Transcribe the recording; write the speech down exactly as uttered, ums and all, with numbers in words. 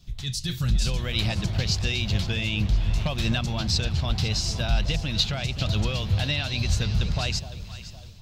It's different. It already had the prestige of being probably the number one surf contest, uh, definitely in Australia, if not the world. And then I think it's the, the place